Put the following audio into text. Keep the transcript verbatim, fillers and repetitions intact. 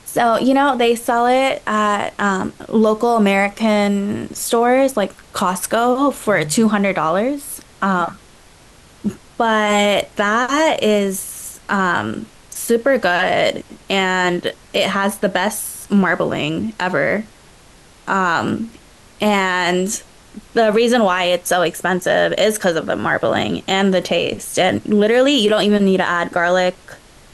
So, you know, they sell it at um, local American stores like Costco for two hundred dollars. Um, but that is um, super good and it has the best marbling ever. Um, and the reason why it's so expensive is because of the marbling and the taste. And literally, you don't even need to add garlic